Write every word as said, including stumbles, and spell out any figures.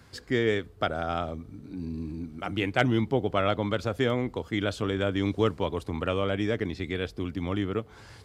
Es que para mm, ambientarme un poco para la conversación, cogí La soledad de un cuerpo acostumbrado a la herida, que ni siquiera es tu último libro,